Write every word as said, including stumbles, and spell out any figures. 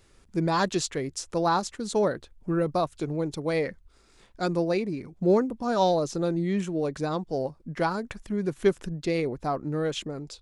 The magistrates, the last resort, were rebuffed and went away, and the lady, mourned by all as an unusual example, dragged through the fifth day without nourishment.